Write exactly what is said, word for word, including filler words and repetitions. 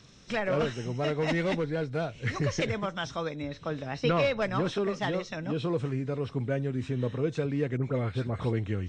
Claro. Claro, te compara conmigo, pues ya está. Nunca seremos más jóvenes, Koldo. Así no, que, bueno, yo solo, yo, eso, ¿no? Yo solo felicitar los cumpleaños diciendo aprovecha el día que nunca vas a ser más joven que hoy.